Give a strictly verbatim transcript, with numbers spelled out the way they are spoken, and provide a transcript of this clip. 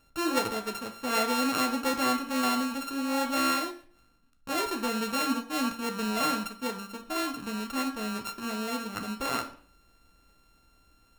He looked over to Friday and I would go down to the landing to see her again. Both of them began to think he had been wrong to feel disappointed in the temper in which the young lady had embarked.